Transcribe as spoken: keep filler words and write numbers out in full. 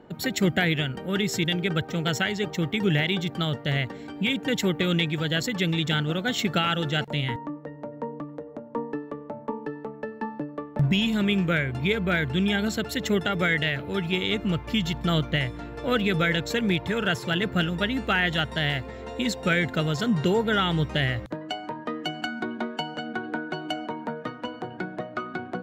सबसे छोटा हिरन और इस हिरन के बच्चों का साइज एक छोटी गुलहरी जितना होता है। ये इतने छोटे होने की वजह से जंगली जानवरों का शिकार हो जाते हैं। बी हमिंग बर्ड, ये बर्ड दुनिया का सबसे छोटा बर्ड है और ये एक मक्खी जितना होता है और ये बर्ड अक्सर मीठे और रस वाले फलों पर ही पाया जाता है। इस बर्ड का वजन दो ग्राम होता है।